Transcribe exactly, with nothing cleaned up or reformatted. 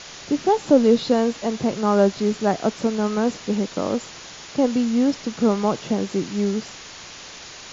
Different solutions and technologies like autonomous vehicles can be used to promote transit use.